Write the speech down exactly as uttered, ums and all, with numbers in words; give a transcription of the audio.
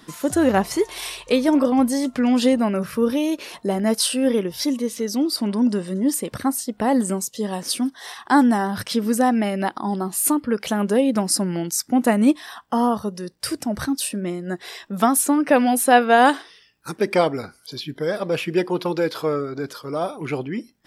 Photographie. Ayant grandi plongé dans nos forêts, la nature et le fil des saisons sont donc devenus ses principales inspirations. Un art qui vous amène en un simple clin d'œil dans son monde spontané, hors de toute empreinte humaine. Vincent, comment ça va ? Impeccable, c'est super. Bah, je suis bien content d'être, d'être là aujourd'hui.